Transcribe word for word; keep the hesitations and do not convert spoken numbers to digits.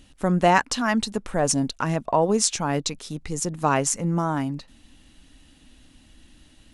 From that time to the present, I have always tried to keep his advice in mind.